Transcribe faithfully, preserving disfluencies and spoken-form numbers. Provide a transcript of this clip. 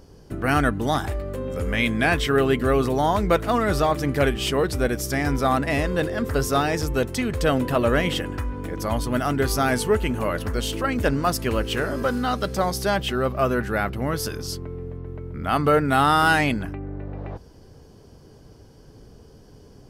brown or black. The mane naturally grows long, but owners often cut it short so that it stands on end and emphasizes the two-tone coloration. It's also an undersized working horse with the strength and musculature, but not the tall stature of other draft horses. Number nine.